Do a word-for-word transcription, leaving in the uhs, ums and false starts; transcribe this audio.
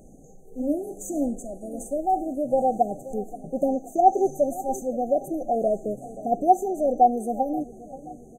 Mimo przyjęcia Bolesława drugiego Rogatki i ten kwiat rycerstwa średniowiecznej Europy na pierwszym zorganizowanym